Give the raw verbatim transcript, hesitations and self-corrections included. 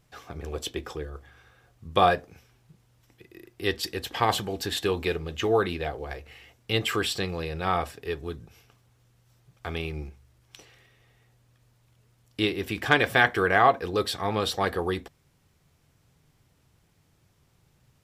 I mean, let's be clear. But it's it's possible to still get a majority that way. Interestingly enough, it would, I mean, if you kind of factor it out, it looks almost like a re-